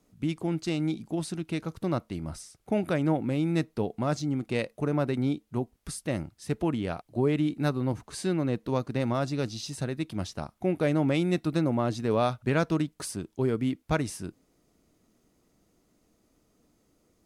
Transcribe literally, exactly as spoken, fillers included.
ビーコンチェーンに移行する計画となっています。今回のメインネットマージに向け、これまでにロップステン、セポリア、ゴエリなどの複数のネットワークでマージが実施されてきました。今回のメインネットでのマージでは、ベラトリックスおよびパリス、